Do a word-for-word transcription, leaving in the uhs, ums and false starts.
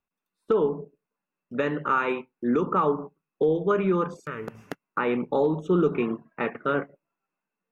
So when I look out over your sands, I am also looking at her.